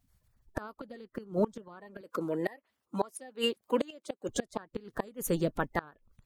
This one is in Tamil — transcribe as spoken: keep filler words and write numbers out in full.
தாக்குதலுக்கு மூன்று வாரங்களுக்கு முன்னர் மொசவி குடியேற்ற குற்றச்சாட்டில் கைது செய்யப்பட்டார்.